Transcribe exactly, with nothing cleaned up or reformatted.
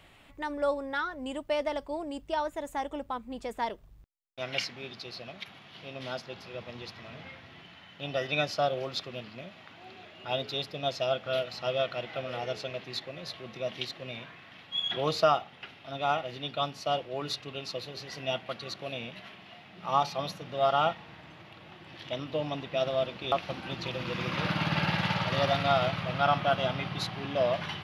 పట్టణంలో ఉన్న నిరుపేదలకు నిత్యావసర సరుకులు పంపిణీ చేశారు. ఎంఎస్సీ బీఈడీ చేశాను. నేను మ్యాథ్స్ లెక్చరర్గా పనిచేస్తున్నాను. నేను రజనీకాంత్ సార్ ఓల్డ్ స్టూడెంట్ని. ఆయన చేస్తున్న సేవ సేవా కార్యక్రమాన్ని ఆదర్శంగా తీసుకొని స్ఫూర్తిగా తీసుకొని రోసా అనగా Rajinikanth sir old students association ఏర్పాటు చేసుకొని ఆ సంస్థ ద్వారా ఎంతోమంది పేదవారికి పంపిణీ చేయడం జరిగింది. అదేవిధంగా బంగారంపేట ఎంఈపీ స్కూల్లో